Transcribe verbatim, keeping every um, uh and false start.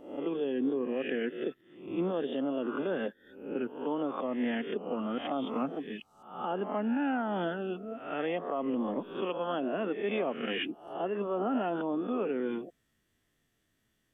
அறுபது இருந்து ஒரு வாட்டி எடுத்து இன்னொரு ஜன்னல் அதுக்குள்ள ஒரு டோனர் கார்னியா எடுத்து போகணும். டிரான்ஸ்பிளான்ட் அது பண்ணா நிறைய ப்ராப்ளம் வரும். சுலபமா இல்லை, அது பெரிய ஆப்ரேஷன். அதுக்கு தான் நாங்கள் வந்து ஒரு